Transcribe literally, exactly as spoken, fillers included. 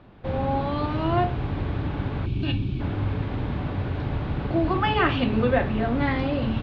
โอ๊ยกูก็ไม่อยากเห็นมึงเป็นแบบนี้แล้วไง